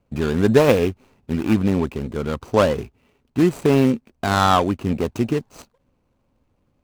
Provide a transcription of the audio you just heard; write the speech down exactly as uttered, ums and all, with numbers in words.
during the day. In the evening, we can go to a play. Do you think uh, we can get tickets?